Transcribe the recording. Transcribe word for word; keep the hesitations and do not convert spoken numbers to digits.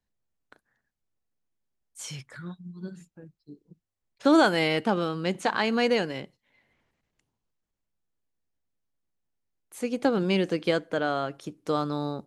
時間を戻すとき。そうだね。多分めっちゃ曖昧だよね。次多分見るときあったら、きっとあの、